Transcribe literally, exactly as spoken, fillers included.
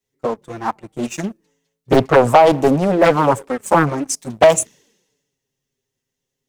to an application. They provide the new level of performance to best